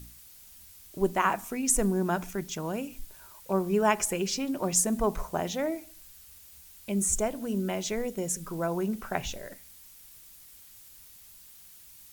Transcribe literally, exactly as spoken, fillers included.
would that free some room up for joy or relaxation or simple pleasure? Instead, we measure this growing pressure.